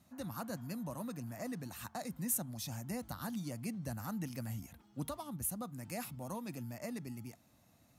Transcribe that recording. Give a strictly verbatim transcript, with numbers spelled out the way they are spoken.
قدم عدد من برامج المقالب اللي حققت نسب مشاهدات عالية جدا عند الجماهير، وطبعا بسبب نجاح برامج المقالب اللي بي